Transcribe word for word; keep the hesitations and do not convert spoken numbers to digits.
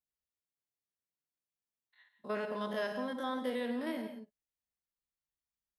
Bueno, como te había comentado anteriormente,